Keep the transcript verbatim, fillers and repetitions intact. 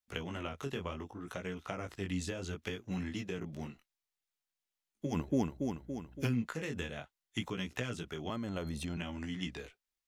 împreună la câteva lucruri care îl caracterizează pe un lider bun. unu. unu. unu. unu. Încrederea îi conectează pe oameni la viziunea unui lider.